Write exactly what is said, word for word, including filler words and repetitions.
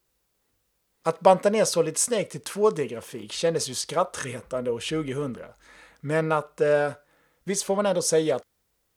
Att banta ner Solid Snake till två D-grafik kändes ju skrattretande år tjugohundra. Men att eh, visst får man ändå säga att